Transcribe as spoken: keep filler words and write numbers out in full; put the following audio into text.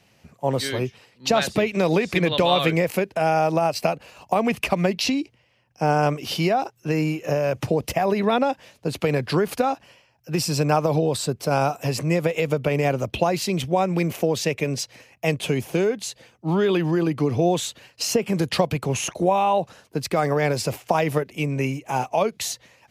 honestly. Huge, Just massive, beaten a lip in a diving mode. effort uh, last start. I'm with Kamichi um, here, the uh, Portali runner that's been a drifter. This is another horse that uh, has never, ever been out of the placings. One win, four seconds and two thirds. Really, really good horse. Second to Tropical Squall that's going around as the favourite in the uh, Oaks.